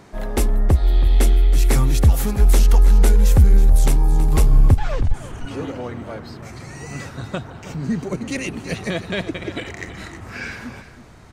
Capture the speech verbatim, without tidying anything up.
Ich kann nicht aufhören, denn zu stoppen, denn ich will zu weit. Kniebeugen-Vibes. Kniebeugen geht in.